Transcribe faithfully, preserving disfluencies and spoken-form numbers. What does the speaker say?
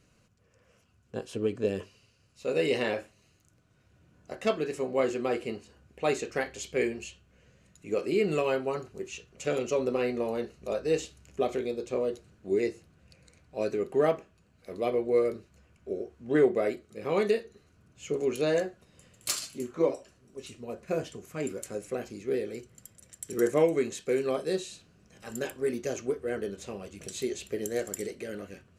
That's the rig there. So there you have a couple of different ways of making place attractor spoons. You've got the inline one, which turns on the main line like this, fluttering in the tide, with either a grub, a rubber worm, or real bait behind it. Swivels there. You've got, which is my personal favourite for the flatties really, the revolving spoon like this, and that really does whip round in the tide. You can see it spinning there if I get it going like a